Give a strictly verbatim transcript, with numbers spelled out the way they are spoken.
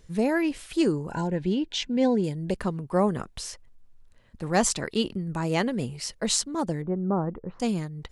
Very few out of each million become grown-ups. The rest are eaten by enemies or smothered in mud or sand.